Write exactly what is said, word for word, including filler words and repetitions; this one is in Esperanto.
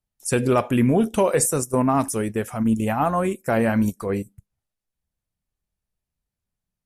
Sed la plimulto estas donacoj de familianoj kaj amikoj.